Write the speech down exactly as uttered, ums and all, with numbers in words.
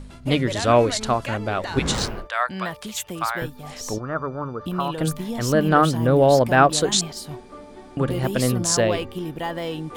Niggers is always talking about witches in the dark by the kitchen fire, but whenever one was talking and letting on to know all about such what would happen and say,